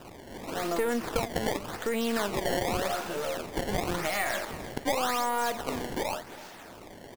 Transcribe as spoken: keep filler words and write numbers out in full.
Doing something extreme over there. What?